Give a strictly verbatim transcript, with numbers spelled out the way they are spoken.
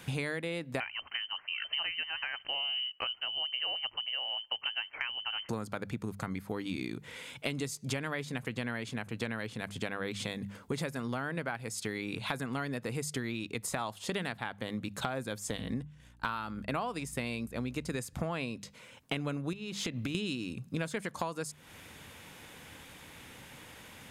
inherited that influenced by the people who've come before you, and just generation after generation after generation after generation, which hasn't learned about history, hasn't learned that the history itself shouldn't have happened because of sin, um, and all these things. And we get to this point, and when we should be, you know, Scripture calls us